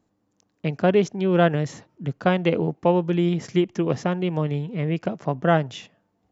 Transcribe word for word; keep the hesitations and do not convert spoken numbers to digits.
encourage new runners the kind that would probably sleep through a Sunday morning and wake up for brunch